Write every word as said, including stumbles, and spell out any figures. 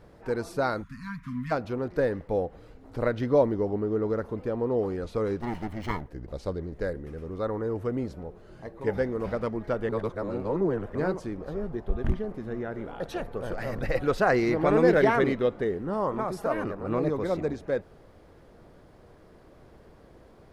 Interessante, è anche un viaggio nel tempo tragicomico come quello che raccontiamo noi, la storia dei tre deficienti, passatemi il termine, per usare un eufemismo, ecco, che vengono catapultati a noi. Anzi, avevo detto deficienti sei arrivato. Eh certo, eh, eh, beh, lo sai, no, quando non era chiami... riferito a te, no, non no, ti stavo, ma non è grande rispetto.